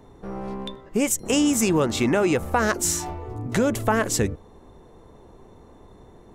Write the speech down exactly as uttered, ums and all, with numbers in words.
It's easy once you know your fats. Good fats are